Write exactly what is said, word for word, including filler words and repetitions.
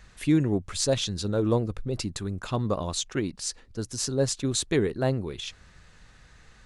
Funeral processions are no longer permitted to encumber our streets. Does the celestial spirit languish?